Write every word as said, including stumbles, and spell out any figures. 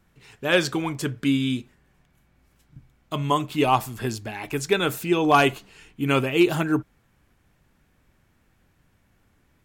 That is going to be a monkey off of his back. It's going to feel like, you know, the eight hundred